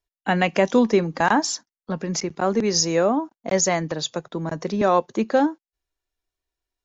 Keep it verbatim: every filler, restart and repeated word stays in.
En aquest últim cas, la principal divisió és entre espectrometria òptica